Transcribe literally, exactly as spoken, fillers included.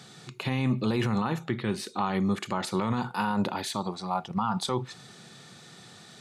It came later in life because I moved to Barcelona and I saw there was a lot of demand. So